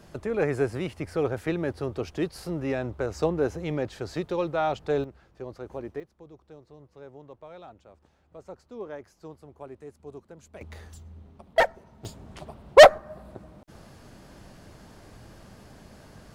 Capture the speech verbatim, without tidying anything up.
Natürlich ist es wichtig, solche Filme zu unterstützen, die ein besonderes Image für Südtirol darstellen, für unsere Qualitätsprodukte und unsere wunderbare Landschaft. Was sagst du, Rex, zu unserem Qualitätsprodukt, dem Speck?